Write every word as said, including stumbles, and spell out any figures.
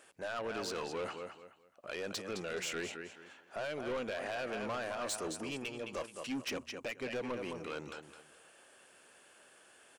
Now it is over. I enter the nursery. I am going to have in my house the weaning of the future beggardom of England.